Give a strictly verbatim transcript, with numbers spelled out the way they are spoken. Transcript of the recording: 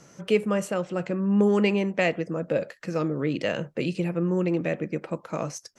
give myself like a morning in bed with my book because I'm a reader, but you could have a morning in bed with your podcast.